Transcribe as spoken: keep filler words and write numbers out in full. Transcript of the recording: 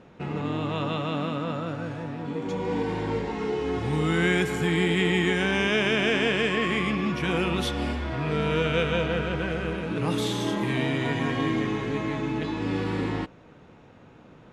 With the angels let us